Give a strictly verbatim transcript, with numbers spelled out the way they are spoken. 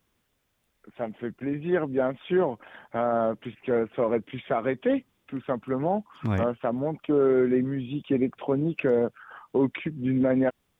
Ça me fait plaisir, bien sûr, euh, puisque ça aurait pu s'arrêter, tout simplement. Ouais. Euh, ça montre que les musiques électroniques euh, occupent d'une manière